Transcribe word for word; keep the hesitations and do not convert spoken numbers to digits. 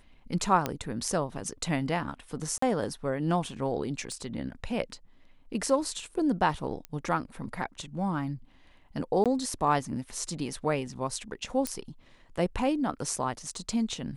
entirely to himself as it turned out, for the sailors were not at all interested in a pet, exhausted from the battle or drunk from captured wine, and all despising the fastidious ways of Osterbridge Hawsey, they paid not the slightest attention.